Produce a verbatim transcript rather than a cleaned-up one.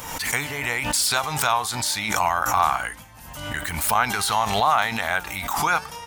eight eight eight, seven thousand, C R I. You can find us online at equip